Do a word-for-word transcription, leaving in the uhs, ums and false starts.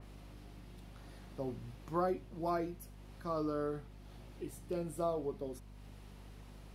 The bright white color, it stands out with those